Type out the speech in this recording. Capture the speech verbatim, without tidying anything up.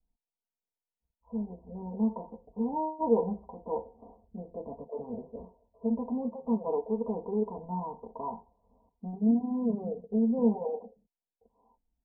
そうですね。なんか、その料を息子と言ってたところなんですよ。洗濯物とかんだらお小遣いくれるかなとか。うーん、でも、